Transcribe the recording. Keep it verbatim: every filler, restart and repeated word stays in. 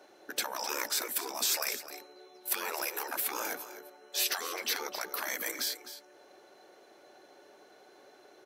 to relax and fall asleep. Finally, number five, strong chocolate cravings.